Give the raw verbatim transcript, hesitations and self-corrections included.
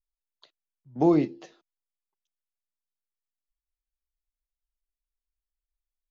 Vuit.